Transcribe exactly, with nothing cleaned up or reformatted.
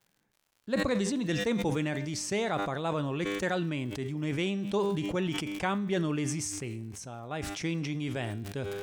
Le previsioni del tempo venerdì sera parlavano letteralmente di un evento di quelli che cambiano l'esistenza, life-changing event,